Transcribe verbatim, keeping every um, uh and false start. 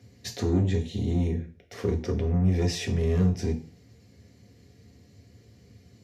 estúdio aqui, foi todo um investimento.